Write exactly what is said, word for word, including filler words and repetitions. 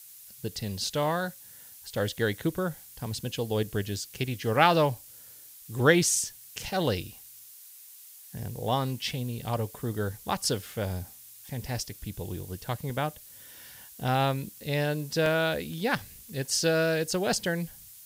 The Tin Star stars Gary Cooper, Thomas Mitchell, Lloyd Bridges, Katie Jurado, Grace Kelly, and Lon Chaney, Otto Kruger. Lots of uh, fantastic people we will be talking about. Um, and uh, yeah, it's uh, it's a Western.